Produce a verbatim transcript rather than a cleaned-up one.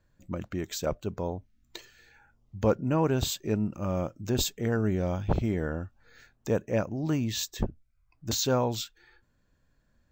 might be acceptable. But notice in uh, this area here that at least the cells